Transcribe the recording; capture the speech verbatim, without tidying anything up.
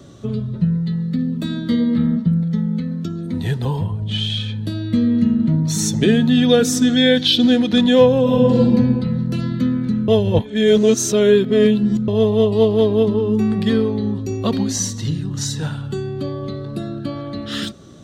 Не ночь сменилась вечным днем, Явился ангел, опустился.